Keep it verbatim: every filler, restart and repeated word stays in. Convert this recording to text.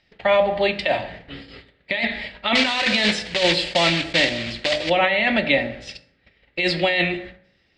Probably tell. Okay? I'm not against those fun things, but what I am against is when